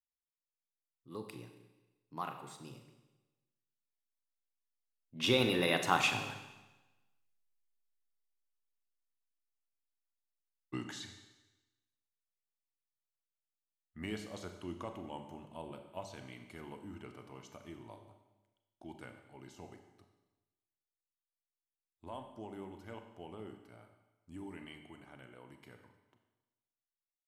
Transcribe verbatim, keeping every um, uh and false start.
Lukija Markus Niemi. Janelle ja Tashalle. Yksi. Mies asettui katulampun alle asemiin kello yhdeltätoista illalla, kuten oli sovittu. Lamppu oli ollut helppo löytää, juuri niin kuin hänelle oli kerrottu.